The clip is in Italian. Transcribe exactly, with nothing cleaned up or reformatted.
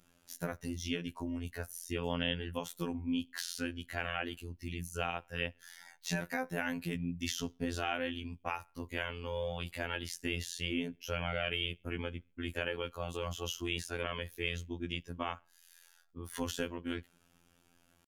strategia di comunicazione, nel vostro mix di canali che utilizzate. Cercate anche di soppesare l'impatto che hanno i canali stessi, cioè magari prima di pubblicare qualcosa, non so, su Instagram e Facebook dite, ma forse è proprio il